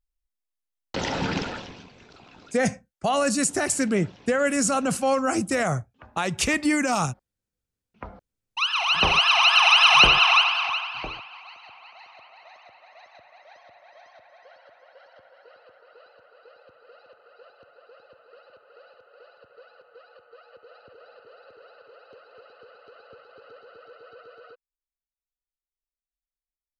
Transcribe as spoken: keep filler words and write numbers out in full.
There, Paula just texted me. There it is on the phone right there. I kid you not.